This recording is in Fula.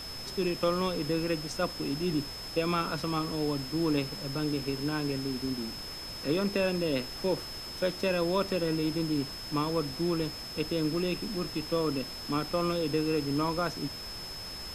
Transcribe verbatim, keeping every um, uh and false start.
sturi tolno e degré ji sappo e ɗiɗi tema asaman o wad duule e bange hirnange leydi ndi e yontere nde fof feccere wotere leydi ndi ma wad duule e te nguleki ɓurti towde ma tolno e degré ji nogas